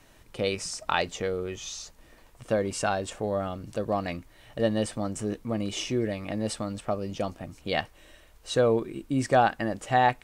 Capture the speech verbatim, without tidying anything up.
case, I chose the thirty size for um, the running. And then this one's when he's shooting, and this one's probably jumping. Yeah. So he's got an attack